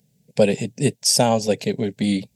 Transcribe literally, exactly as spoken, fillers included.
but it, it sounds like it would be